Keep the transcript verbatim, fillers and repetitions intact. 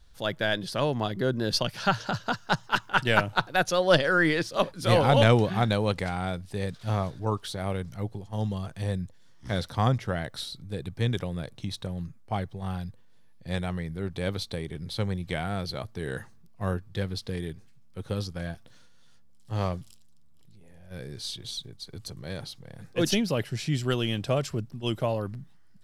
like that and just, oh my goodness, like yeah, that's hilarious. Oh, so, yeah, I know I know a guy that uh works out in Oklahoma and has contracts that depended on that Keystone Pipeline, and I mean they're devastated, and so many guys out there are devastated because of that. Uh, yeah, it's just it's it's a mess, man. It Which, seems like she's really in touch with blue collar